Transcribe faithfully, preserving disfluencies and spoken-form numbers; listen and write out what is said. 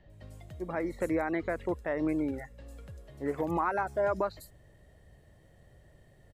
कि भाई सरियाने का तो टाइम ही नहीं है। देखो माल आता है बस